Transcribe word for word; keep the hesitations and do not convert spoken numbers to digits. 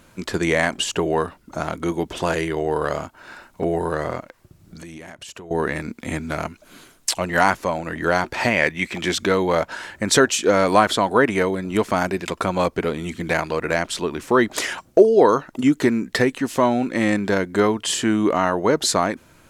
to the App Store, uh, Google Play, or uh, or uh, the App Store in in um, on your iPhone or your iPad, you can just go uh, and search uh, Lifesong Radio, and you'll find it. It'll come up, it'll, and you can download it absolutely free. Or you can take your phone and uh, go to our website,